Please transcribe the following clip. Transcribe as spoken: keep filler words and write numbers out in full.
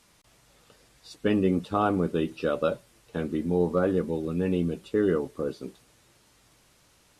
Spending time with each other can be more valuable than any material present.